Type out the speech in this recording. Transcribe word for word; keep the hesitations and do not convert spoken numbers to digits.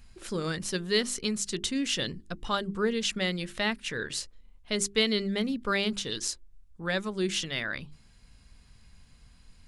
Influence of this institution upon British manufactures has been in many branches revolutionary.